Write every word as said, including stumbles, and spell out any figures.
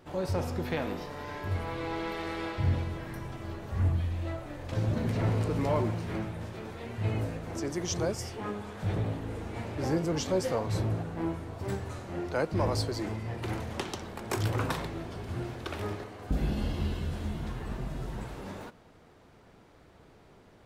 Äußerst gefährlich. Guten Morgen. Sind Sie gestresst? Sie sehen so gestresst aus. Da hätten wir was für Sie.